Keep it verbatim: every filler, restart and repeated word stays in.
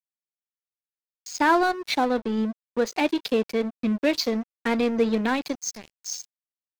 Salem Chalabi was educated in Britain and in the United States.